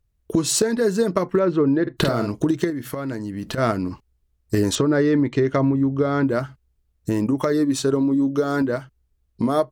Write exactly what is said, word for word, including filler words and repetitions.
Ku ssente z'empapula zonna ettaano kuliko ebifaananyi bitaano. Ensona y'emikeeka mu Uganda, enduuka y'ebisero mu Uganda, maapu